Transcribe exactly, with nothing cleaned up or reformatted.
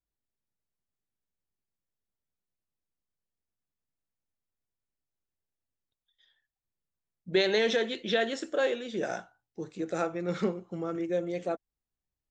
Belém eu já, di- já disse para ele já, porque eu tava vendo uma amiga minha que ela